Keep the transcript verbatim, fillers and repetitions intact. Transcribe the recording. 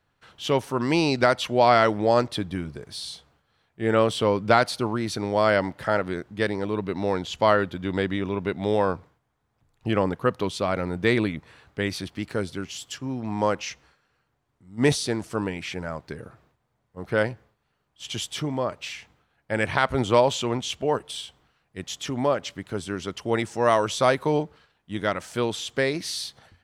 So for me, that's why I want to do this. You know, so that's the reason why I'm kind of getting a little bit more inspired to do maybe a little bit more, you know, on the crypto side on a daily basis, because there's too much misinformation out there, okay? It's just too much. And it happens also in sports. It's too much because there's a twenty-four hour cycle. You got to fill space.